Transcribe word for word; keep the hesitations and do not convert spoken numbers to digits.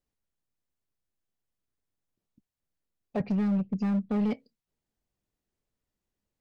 Bakacağım bakacağım. Böyle